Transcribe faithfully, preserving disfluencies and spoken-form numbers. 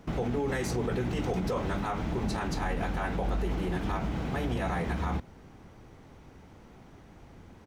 ผมดูในสมุดบันทึกที่ผมจดนะครับคุณชาญชัยอาการปกติดีนะครับไม่มีอะไรนะครับ